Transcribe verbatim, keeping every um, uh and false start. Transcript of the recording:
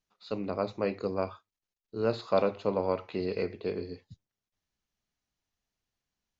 сымнаҕас майгылаах, ыас-харат чолоҕор киһи эбитэ үһү